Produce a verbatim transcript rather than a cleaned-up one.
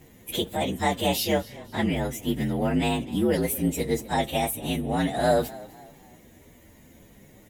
Kick Fighting Podcast Show. I'm your host, Stephen the War Man. You are listening to this podcast, and one of